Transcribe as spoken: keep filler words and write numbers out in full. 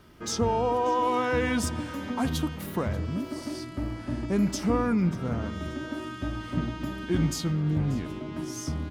Toys! I took friends and turned them into minions.